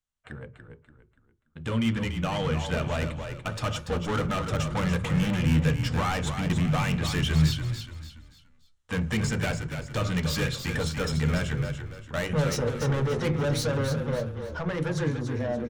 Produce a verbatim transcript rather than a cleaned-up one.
don't even acknowledge that like a touch point, word of mouth touch point in the community that drives B two B buying decisions, then thinks that that, that doesn't exist because it doesn't get measured, right? Right, so, and they think website, uh, how many visitors do we have?